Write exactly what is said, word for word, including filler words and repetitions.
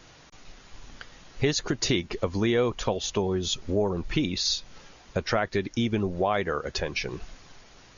His critique of Leo Tolstoy's War and Peace attracted even wider attention.